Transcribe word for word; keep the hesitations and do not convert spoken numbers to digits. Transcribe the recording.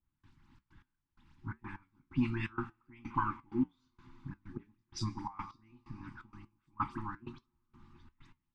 I have P emitter creating particles that give some velocity and they're coming left and right.